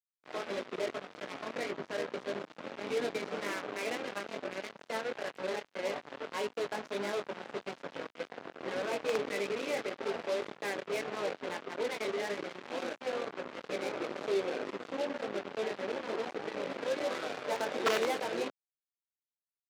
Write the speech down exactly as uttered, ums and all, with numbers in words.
con el alquiler con opción a compra, que tú sabes que son, entiendo que es una, una gran demanda, una gran llave para poder acceder a esto tan soñado como es el piso propio. La verdad que es una alegría que tú puedes estar viendo la, la buena calidad del edificio, porque tiene que soy de Zoom, con dormitorios de uno, dos o tres dormitorios, la particularidad también